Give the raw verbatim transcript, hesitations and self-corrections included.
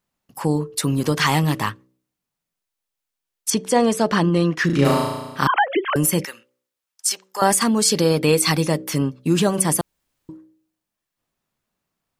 고 종류도 다양하다. 직장에서 받는 급여, 연세금, 집과 사무실의 내 자리 같은 유형 자산